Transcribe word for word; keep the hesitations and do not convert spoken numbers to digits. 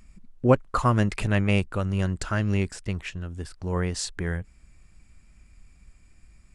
What comment can I make on the untimely extinction of this glorious spirit?